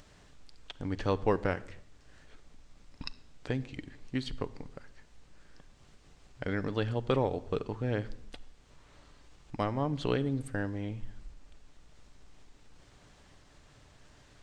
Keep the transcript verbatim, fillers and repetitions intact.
And we teleport back. Thank you. Use your Pokemon back. I didn't really help at all, but okay. My mom's waiting for me.